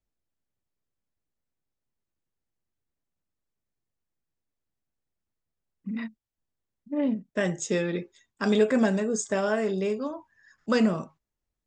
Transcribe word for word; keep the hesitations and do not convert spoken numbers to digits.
Tan chévere. A mí lo que más me gustaba del Lego, bueno,